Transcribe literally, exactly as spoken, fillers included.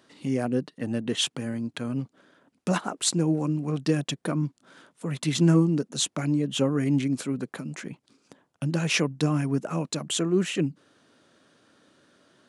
he added in a despairing tone. "Perhaps no one will dare to come, for it is known that the Spaniards are ranging through the country, and I shall die without absolution."